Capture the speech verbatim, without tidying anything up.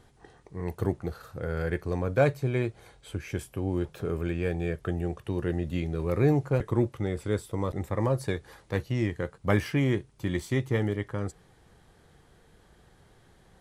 крупных рекламодателей, существует влияние конъюнктуры медийного рынка. Крупные средства массовой информации, такие как большие телесети американские,